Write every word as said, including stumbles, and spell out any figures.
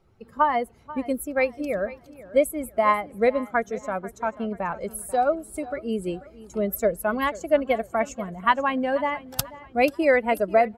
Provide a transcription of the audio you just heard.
Because you can see right here, this is that ribbon cartridge I was talking about. It's so super easy to insert. So I'm actually going to get a fresh one. How do I know that? Right here, it has a red